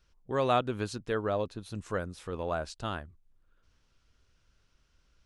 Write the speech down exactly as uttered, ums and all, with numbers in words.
were allowed to visit their relatives and friends for the last time.